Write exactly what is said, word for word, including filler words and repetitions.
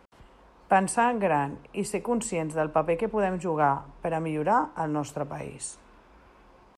Pensar en gran i ser conscients del paper que podem jugar per a millorar el nostre país.